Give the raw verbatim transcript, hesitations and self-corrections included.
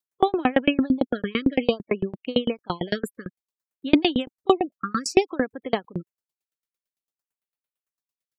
ഇപ്പോൾ മഴ പെയ്യുമെന്ന് പറയാൻ കഴിയാത്ത യു കെയിലെ കാലാവസ്ഥ എന്നെ എപ്പോഴും ആശയക്കുഴപ്പത്തിലാക്കുന്നു.